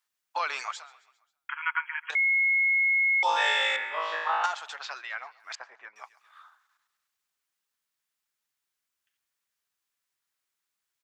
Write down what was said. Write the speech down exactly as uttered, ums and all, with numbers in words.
Polín, o sea... de dos semanas, ocho horas al día, ¿no? Me estás diciendo.